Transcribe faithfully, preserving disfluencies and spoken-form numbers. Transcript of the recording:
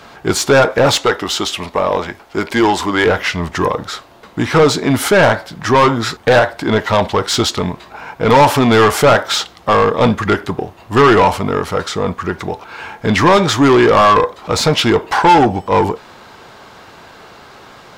It's that aspect of systems biology that deals with the action of drugs. Because, in fact, drugs act in a complex system, and often their effects are unpredictable. Very often their effects are unpredictable. And drugs really are essentially a probe of